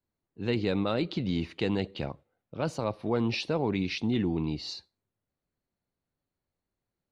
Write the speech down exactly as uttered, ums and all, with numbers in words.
D agama i k-id-yefkan akka, ɣas ɣef wannect-a ur yecni lewnis.